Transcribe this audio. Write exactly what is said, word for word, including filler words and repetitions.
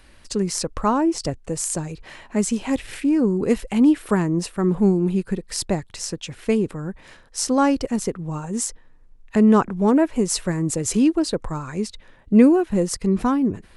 surprised at this sight, as he had few, if any, friends from whom he could expect such a favour, slight as it was, and not one of his friends, as he was apprised, knew of his confinement.